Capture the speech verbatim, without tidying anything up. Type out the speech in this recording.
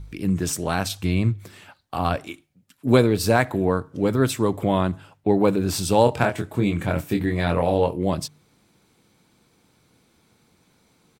in this last game, uh, whether it's Zach Orr, whether it's Roquan, or whether this is all Patrick Queen kind of figuring out it all at once.